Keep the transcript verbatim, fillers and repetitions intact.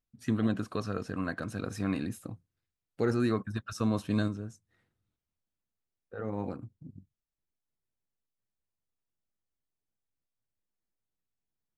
Simplemente es cosa de hacer una cancelación y listo. Por eso digo que siempre somos finanzas. Pero bueno,